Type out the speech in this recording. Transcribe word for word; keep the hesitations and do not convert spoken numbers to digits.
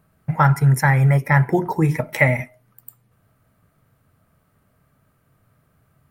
แสดงความจริงใจในการพูดคุยกับแขก